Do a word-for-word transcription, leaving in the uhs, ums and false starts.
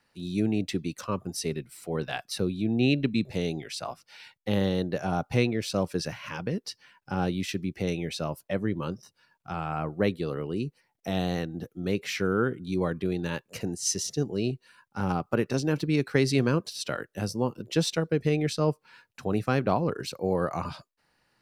you need to be compensated for that. So you need to be paying yourself, and uh, paying yourself is a habit. Uh, you should be paying yourself every month, uh, regularly, and make sure you are doing that consistently. Uh, but it doesn't have to be a crazy amount to start. As long, just start by paying yourself twenty-five dollars or uh,